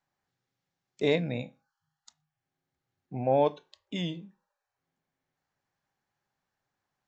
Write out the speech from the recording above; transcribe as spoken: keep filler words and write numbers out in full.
N mod I